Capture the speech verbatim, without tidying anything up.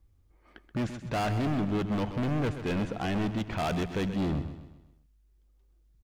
Bis dahin wird noch mindestens eine Dekade vergehen.